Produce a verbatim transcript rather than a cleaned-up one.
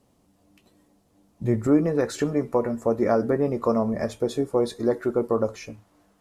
The Druin is extremely important for the Albanian economy, especially for its electrical production.